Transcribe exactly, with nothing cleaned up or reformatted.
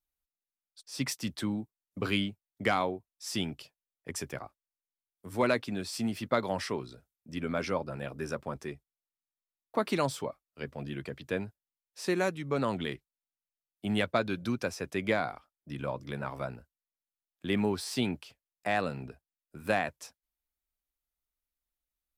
soixante-deux, Brie, Gao, Cinq, et cetera. Voilà qui ne signifie pas grand-chose, dit le major d'un air désappointé. Quoi qu'il en soit, répondit le capitaine, c'est là du bon anglais. Il n'y a pas de doute à cet égard, dit Lord Glenarvan. Les mots Cinq, Island, That